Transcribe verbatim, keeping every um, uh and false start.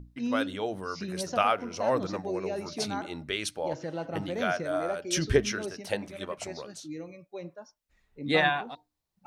You can buy the over because the Dodgers are the number one over team in baseball, and you got uh, two pitchers that tend to give up some runs. Yeah.